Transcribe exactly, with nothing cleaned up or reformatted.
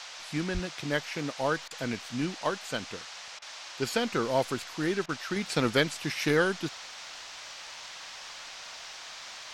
Human Connection Arts and its new art center. The center offers creative retreats and events to share,